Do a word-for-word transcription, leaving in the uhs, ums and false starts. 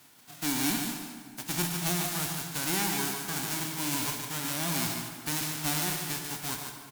few weeks. It's a good component for us to study. We're sort of in between books right now. We've been excited just before